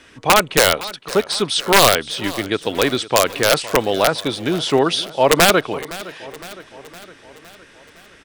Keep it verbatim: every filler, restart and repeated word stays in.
Podcast. podcast. Click subscribe so you can get the latest podcast from Alaska's news source automatically.